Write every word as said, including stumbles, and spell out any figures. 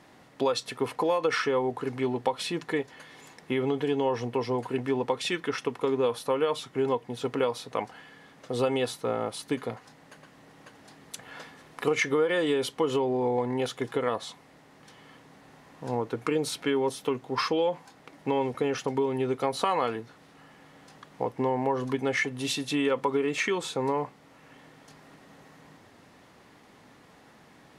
пластиковый вкладыш, я его укрепил эпоксидкой. И внутри ножен тоже укрепил эпоксидкой, чтобы когда вставлялся, клинок не цеплялся там за место стыка. Короче говоря, я использовал его несколько раз. Вот, и в принципе вот столько ушло. Но он, конечно, был не до конца налит. Вот, но может быть насчет десяти я погорячился, но